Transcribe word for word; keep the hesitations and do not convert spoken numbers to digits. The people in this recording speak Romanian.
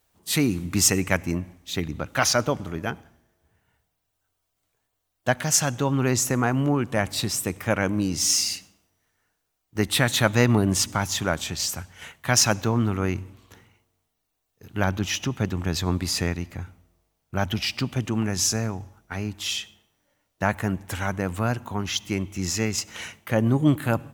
Ce-i biserica din Cei Liberi? Casa Domnului, da? Dar casa Domnului este mai mult de aceste cărămizi, de ceea ce avem în spațiul acesta. Casa Domnului l-aduci tu pe Dumnezeu în biserică, l-aduci tu pe Dumnezeu aici, dacă într-adevăr conștientizezi că nu încăp